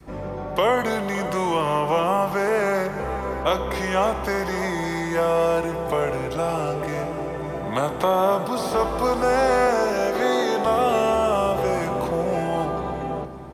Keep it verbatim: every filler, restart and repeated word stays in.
पढ़नी दुआवां वे अखियां तेरी यार पढ़ लांगे मैं तब सपने